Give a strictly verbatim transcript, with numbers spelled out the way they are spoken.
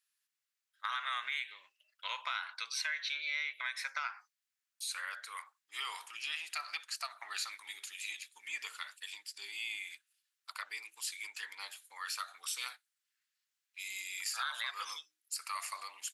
Fala, meu amigo. Opa, tudo certinho, e aí, como é que você tá? Certo. Viu? Outro dia a gente tava. Lembra que você tava conversando comigo outro dia de comida, cara? Que a gente daí acabei não conseguindo terminar de conversar com você. E você Ah, tava lembro. falando. Você tava falando uns